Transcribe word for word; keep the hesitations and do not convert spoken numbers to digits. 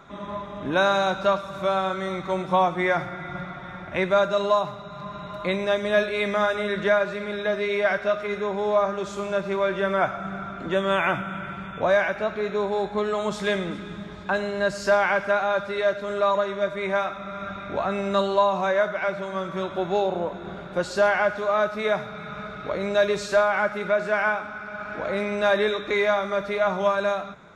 لا تخفى منكم خافية. عباد الله، إن من الإيمان الجازم الذي يعتقده أهل السنة والجماعة ويعتقده كل مسلم أن الساعة آتية لا ريب فيها، وأن الله يبعث من في القبور، فالساعة آتية، وإن للساعة فزعا، وإن للقيامة أهوالا.